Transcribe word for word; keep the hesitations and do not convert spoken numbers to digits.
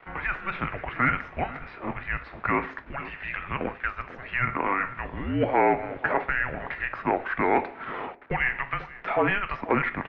Und jetzt wissen du selbst, uns äh, hier zu Gast Uli Wiegel, und wir sitzen hier äh, im Büro, haben Kaffee und Kekse am Start. Uli, du bist Teil des Altstift